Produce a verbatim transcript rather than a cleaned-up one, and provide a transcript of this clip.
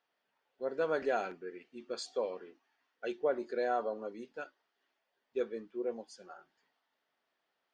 Guardava gli alberi, i pastori, ai quali creava una vita di avventure emozionanti.